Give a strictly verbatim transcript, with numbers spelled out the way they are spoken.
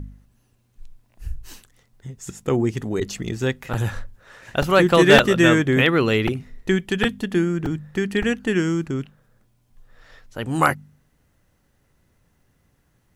Is this the Wicked Witch music? That's what I called that, the neighbor lady. It's like, Mark.